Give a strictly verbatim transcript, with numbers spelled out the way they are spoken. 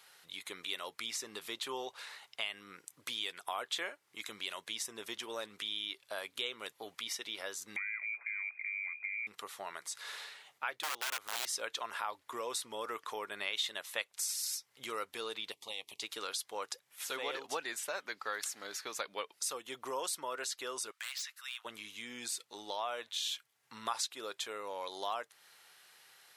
You can be an obese individual and be an archer. You can be an obese individual and be a gamer. Obesity has no performance. I do a lot of research on how gross motor coordination affects your ability to play a particular sport. So what what is that, the gross motor skills? Like what? So your gross motor skills are basically when you use large musculature or large...